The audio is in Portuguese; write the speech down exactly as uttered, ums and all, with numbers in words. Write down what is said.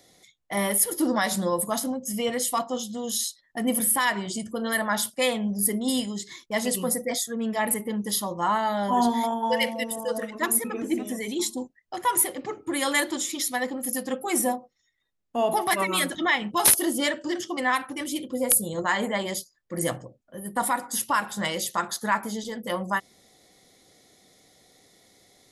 Uh, sobretudo o mais novo, gosta muito de ver as fotos dos aniversários e de quando ele era mais pequeno, dos amigos, e às vezes Sim. põe-se até a choramingar e a ter muitas saudades. Quando é que podemos fazer outra coisa? Estava sempre a pedir para fazer isto. Ele estava sempre, por, por ele era todos os fins de semana que eu me fazer outra coisa. Completamente. Mãe, posso trazer, podemos combinar, podemos ir. Pois é assim, ele dá ideias, por exemplo, está farto dos parques, né? Estes parques grátis, a gente é onde vai.